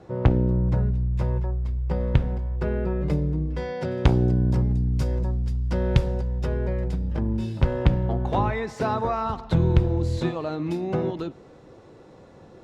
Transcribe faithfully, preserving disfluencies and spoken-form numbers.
On croyait savoir tout sur l'amour de